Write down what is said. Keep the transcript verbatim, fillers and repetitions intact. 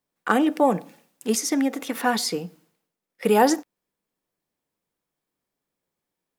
Αν λοιπόν είστε σε μια τέτοια φάση, χρειάζεται